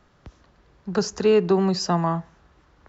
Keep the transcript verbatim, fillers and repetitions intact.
быстрее думай сама